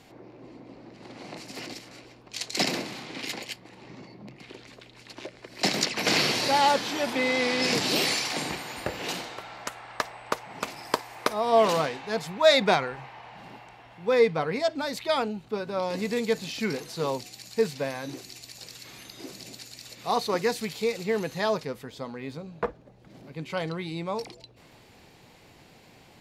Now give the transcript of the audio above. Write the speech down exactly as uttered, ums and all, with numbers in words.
Gotcha, bee. All right, that's way better. Way better. He had a nice gun, but uh, he didn't get to shoot it, so his bad. Also, I guess we can't hear Metallica for some reason. I can try and re-emote.